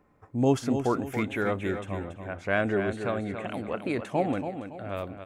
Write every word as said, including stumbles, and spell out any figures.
most important feature of the atonement. Pastor Andrew was telling you kind of what the atonement um,